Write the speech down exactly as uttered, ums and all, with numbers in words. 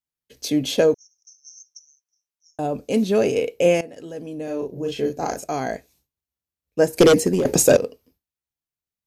to choke. Um, enjoy it and let me know what your thoughts are. Let's get into the episode.